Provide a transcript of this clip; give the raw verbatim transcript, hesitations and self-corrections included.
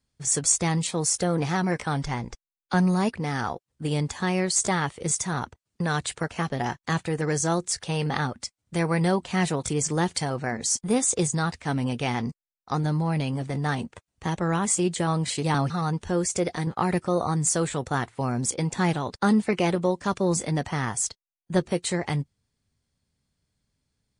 Substantial stone hammer content. Unlike now, the entire staff is top-notch per capita. After the results came out, there were no casualties leftovers. This is not coming again. On the morning of the ninth, paparazzi Zhang Xiaohan posted an article on social platforms entitled "Unforgettable Couples in the Past." The picture and